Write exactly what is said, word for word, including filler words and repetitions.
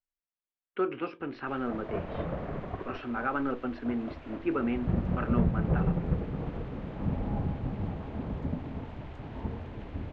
Tots dos pensaven el mateix, però s'amagaven el pensament instintivament per no augmentar la por.